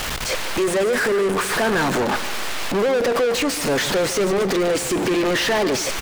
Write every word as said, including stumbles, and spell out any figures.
и заехали в канаву. Было такое чувство, что все внутренности перемешались,